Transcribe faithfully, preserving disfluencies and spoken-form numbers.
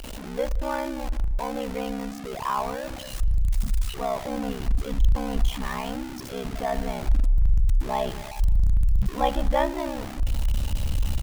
this one only rings the hours. Well, only, it only chimes. It doesn't, like, like it doesn't,